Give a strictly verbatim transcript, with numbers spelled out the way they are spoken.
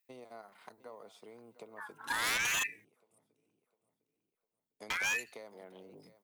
هي حاجة وعشرين كلمة في الدقيقة. انت ايه كام يعني؟